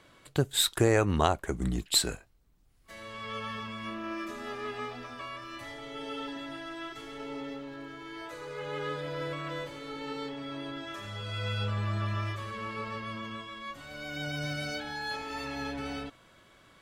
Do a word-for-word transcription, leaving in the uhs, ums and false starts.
Мартовская маковница.